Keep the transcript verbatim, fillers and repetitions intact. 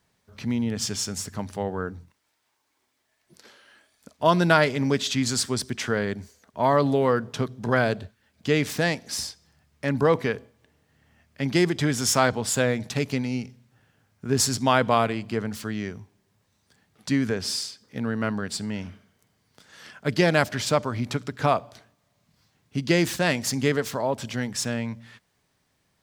communion assistants to come forward. On the night in which Jesus was betrayed, our Lord took bread, gave thanks, and broke it, and gave it to his disciples, saying, "Take and eat. This is my body given for you. Do this in remembrance of me." Again, after supper, he took the cup. He gave thanks and gave it for all to drink, saying,